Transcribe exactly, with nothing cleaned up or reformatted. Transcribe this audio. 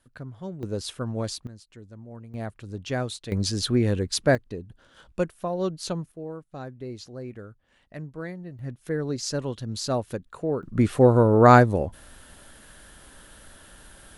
come home with us from Westminster the morning after the joustings as we had expected, but followed some four or five days later, and Brandon had fairly settled himself at court before her arrival.